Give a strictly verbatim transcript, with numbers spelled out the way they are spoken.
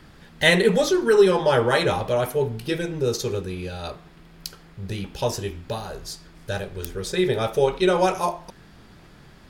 And it wasn't really on my radar, but I thought, given the sort of the uh, the positive buzz that it was receiving, I thought, you know what, I'll,